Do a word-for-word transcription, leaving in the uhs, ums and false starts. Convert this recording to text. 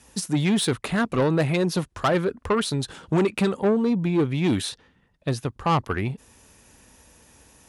is the use of capital in the hands of private persons when it can only be of use as the property